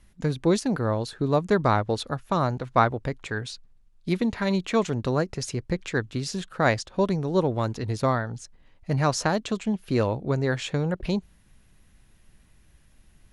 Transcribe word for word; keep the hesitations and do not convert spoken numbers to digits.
Those boys and girls who love their Bibles are fond of Bible pictures. Even tiny children delight to see a picture of Jesus Christ holding the little ones in his arms, and how sad children feel when they are shown a painting